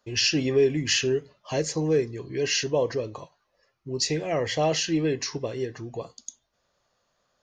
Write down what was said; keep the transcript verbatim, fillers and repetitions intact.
是一位律师，还曾为《纽约时报》撰稿。母亲艾尔莎是一位出版业主管。